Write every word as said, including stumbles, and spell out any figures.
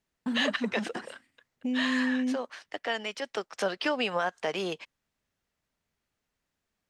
なんかそうへえ。そう、だからね、ちょっとその興味もあったり